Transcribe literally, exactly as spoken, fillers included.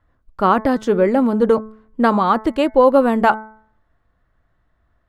காட்டாற்று வெள்ளம் வந்துடும், நம்ம ஆத்துக்கே போக வேண்டாம்.